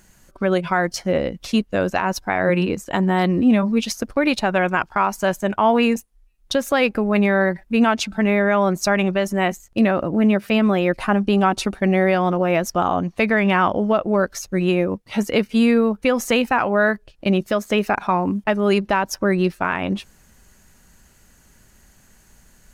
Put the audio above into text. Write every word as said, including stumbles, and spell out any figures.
really hard to keep those as priorities. And then, you know, we just support each other in that process. And always, just like when you're being entrepreneurial and starting a business, you know, when you're family, you're kind of being entrepreneurial in a way as well and figuring out what works for you. Because if you feel safe at work and you feel safe at home, I believe that's where you find